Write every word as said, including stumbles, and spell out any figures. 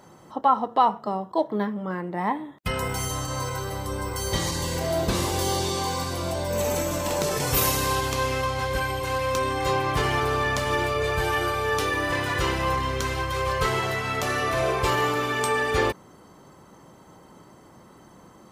họ bảo họ bảo có cục nàng màn ra